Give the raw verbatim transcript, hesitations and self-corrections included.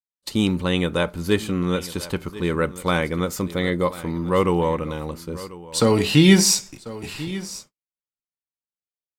team playing at that position, and that's just typically a red flag, and that's something I got from Roto World analysis. So he's so he's